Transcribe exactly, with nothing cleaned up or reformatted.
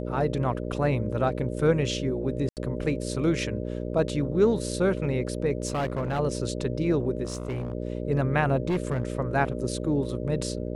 I do not claim that I can furnish you with this complete solution, but you will certainly expect psychoanalysis to deal with this theme in a manner different from that of the schools of medicine.